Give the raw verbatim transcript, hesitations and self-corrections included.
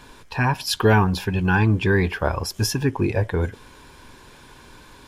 Taft's grounds for denying jury trial specifically echoed